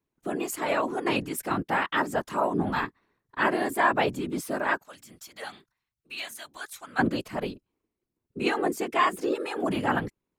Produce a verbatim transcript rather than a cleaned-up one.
फोरनि सायाव होनाय डिसकाउन्टआ आरजाथाव नङा आरो जाबायदि बिसोर आखल दिन्थिदों, बेयो जोबोद सनमान गैथारै। बेयो मोनसे गाज्रि मेम'रि गालांनाय।